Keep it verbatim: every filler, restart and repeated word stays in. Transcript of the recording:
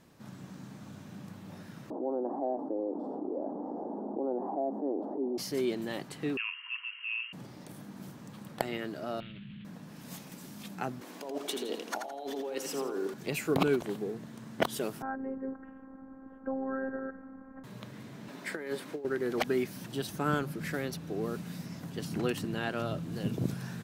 One and a half inch, yeah. One and a half inch P V C in that too. And uh, I bolted it all the way through. It's removable, so if I need to store it or transport it, it'll be just fine for transport. Just loosen that up and then